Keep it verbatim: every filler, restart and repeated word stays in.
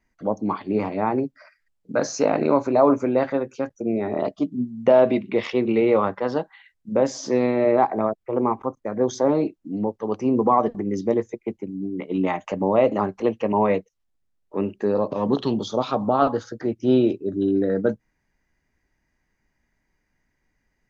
بطمح ليها يعني. بس يعني هو في الاول وفي الاخر اكتشفت ان يعني اكيد ده بيبقى خير ليا وهكذا. بس آه، لا لو هتكلم عن فتره اعدادي وثانوي مرتبطين ببعض بالنسبه لي في فكره ال- اللي كمواد. لو هنتكلم كمواد كنت رابطهم بصراحه ببعض في فكره ايه ال-